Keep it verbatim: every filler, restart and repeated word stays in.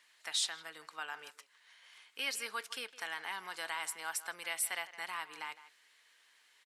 tessen velünk valamit. Érzi, hogy képtelen elmagyarázni azt, amire szeretne rávilág.